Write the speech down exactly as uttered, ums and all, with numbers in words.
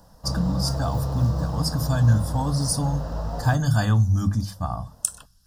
Ausgelost, da aufgrund der ausgefallenen Vorsaison keine Reihung möglich war.